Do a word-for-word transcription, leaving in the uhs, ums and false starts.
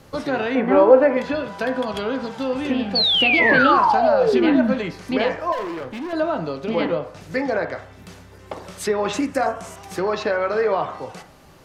Vos te reís, pero vos sabés que yo, ¿sabés cómo te lo dejo todo bien? Sí. ¿Te haría feliz? No pasa nada, sí, me haría feliz. Mira, obvio. Iría lavando, tranquilo. Bueno, vengan acá. Cebollita, cebolla de verdeo, ajo.